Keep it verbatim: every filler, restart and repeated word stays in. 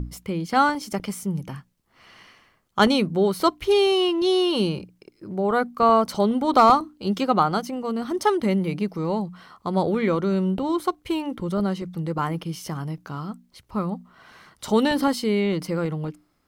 스테이션 시작했습니다. 아니 뭐 서핑이 뭐랄까 전보다 인기가 많아진 거는 한참 된 얘기고요. 아마 올 여름도 서핑 도전하실 분들 많이 계시지 않을까 싶어요. 저는 사실 제가 이런 걸